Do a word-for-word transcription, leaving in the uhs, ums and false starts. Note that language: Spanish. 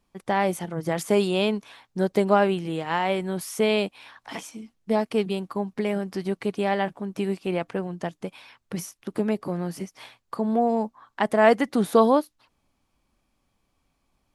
falta desarrollarse bien, no tengo habilidades, no sé, ay, sí, vea que es bien complejo, entonces yo quería hablar contigo y quería preguntarte, pues tú que me conoces, ¿cómo a través de tus ojos